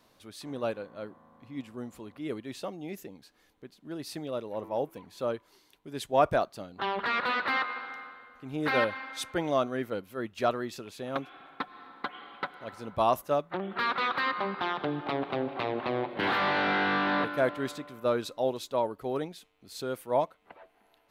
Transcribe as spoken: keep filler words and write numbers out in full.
We simulate a, a huge room full of gear. We do some new things, but really simulate a lot of old things. So with this wipeout tone, you can hear the springline reverb, very juddery sort of sound, like it's in a bathtub. They're characteristic of those older style recordings, the surf rock.